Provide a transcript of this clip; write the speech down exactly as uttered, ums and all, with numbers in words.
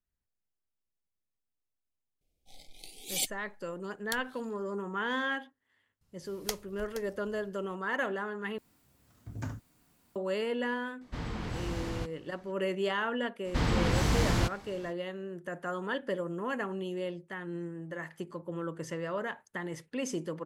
Exacto, no, nada como Don Omar, eso, los primeros reggaetón de Don Omar hablaban, imagínate, abuela, eh, la pobre diabla que, que este hablaba que la habían tratado mal, pero no era un nivel tan drástico como lo que se ve ahora, tan explícito.